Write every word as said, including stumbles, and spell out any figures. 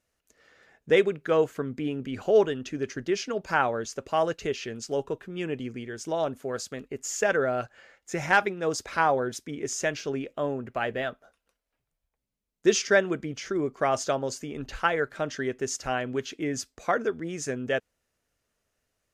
They would go from being beholden to the traditional powers, the politicians, local community leaders, law enforcement, et cetera, to having those powers be essentially owned by them. This trend would be true across almost the entire country at this time, which is part of the reason that